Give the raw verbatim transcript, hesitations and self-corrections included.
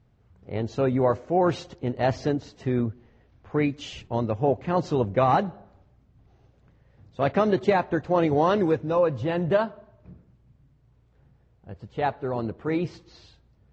And so you are forced, in essence, to preach on the whole counsel of God. So I come to chapter twenty-one with no agenda. It's a chapter on the priests.